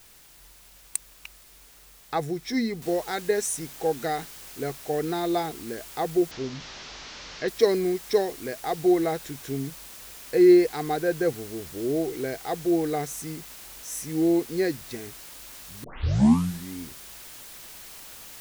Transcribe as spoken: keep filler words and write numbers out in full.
Avutu yibɔ aɖe si kɔga le kɔ na la le abo ƒom. Etsɔ nu tsɔ le abo la tutum eye amadede vovovowo le abo la si siwo nye dze.